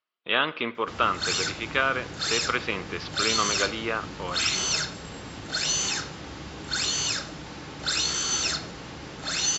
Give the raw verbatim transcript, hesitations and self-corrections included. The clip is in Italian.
È anche importante verificare se è presente splenomegalia o ascite.